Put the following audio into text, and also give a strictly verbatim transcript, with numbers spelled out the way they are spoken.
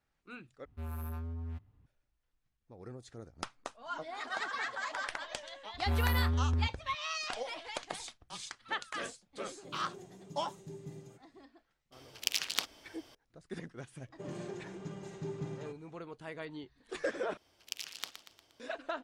うん。まあ俺の力だよな。やっちまえな。やっちまえ。あ、あ、あの助けてください。うぬぼれも大概に。